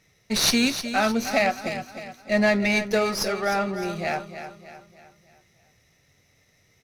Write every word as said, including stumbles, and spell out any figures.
My sheep, I was happy, and I made those around me happy.